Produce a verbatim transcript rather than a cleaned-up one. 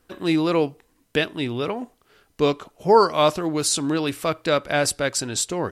Bentley Little, Bentley Little book, horror author with some really fucked up aspects in his story.